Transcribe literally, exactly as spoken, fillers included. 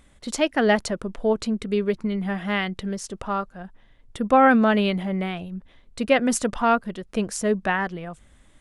to take a letter purporting to be written in her hand to Mister Parker, to borrow money in her name, to get Mister Parker to think so badly of her.